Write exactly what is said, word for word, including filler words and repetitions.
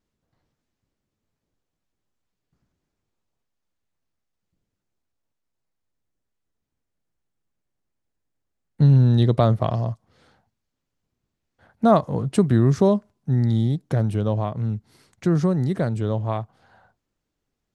嗯，一个办法哈。那我就比如说你感觉的话，嗯，就是说你感觉的话。